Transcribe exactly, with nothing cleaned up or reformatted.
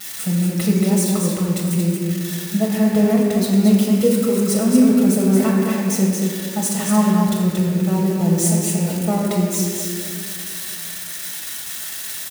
From the ecclesiastical point of view, that her directors were making difficulties only because they were apprehensive as to how the matter would be regarded by the secular authorities.